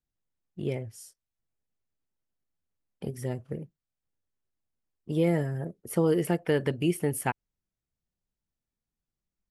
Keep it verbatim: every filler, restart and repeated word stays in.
Yes, exactly. Yeah. So it's like the the beast inside.